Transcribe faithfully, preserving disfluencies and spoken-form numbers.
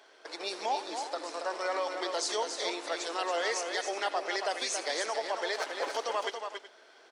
Aquí mismo se está constatando ya la documentación e infraccionarlo a la vez, ya con una papeleta física, ya no con papeleta, foto, papel, papel.